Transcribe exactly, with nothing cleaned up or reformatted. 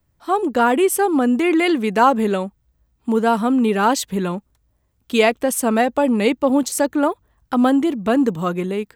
हम गाड़ीसँ मन्दिर लेल विदा भेलहुँ मुदा हम निराश भेलहुँ किएक तँ समय पर नहि पहुँचि सकलहुँ आ मन्दिर बन्द भऽ गेलैक।